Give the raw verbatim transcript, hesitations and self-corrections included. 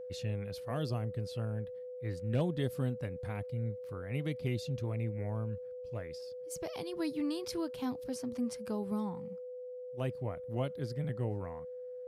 As far as I'm concerned, is no different than packing for any vacation to any warm place. Yes, but anyway, you need to account for something to go wrong. Like what? What is going to go wrong?